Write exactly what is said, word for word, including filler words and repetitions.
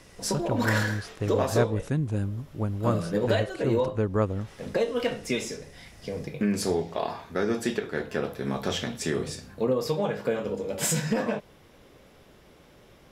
Such a willingness they will have within them when once they have killed their brother. ガイドのキャラ強いですよね、基本的に。うん、そうか。ガイドついてるキャラってまあ確かに強いですよね。俺はそこまで深読んだことなかったです。